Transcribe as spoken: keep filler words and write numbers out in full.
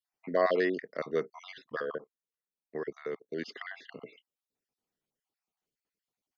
body of the police car where the police cars are.